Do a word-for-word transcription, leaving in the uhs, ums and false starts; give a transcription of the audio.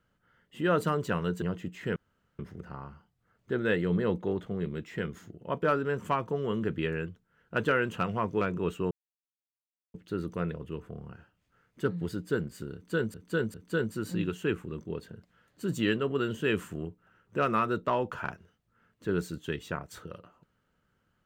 徐耀昌讲的，怎样去劝服他，对不对？有没有沟通，有没有劝服？啊，不要这边发公文给别人，啊，叫人传话过来跟我说，这是官僚作风啊，这不是政治，政治政治政治是一个说服的过程，自己人都不能说服，都要拿着刀砍，这个是最下策了。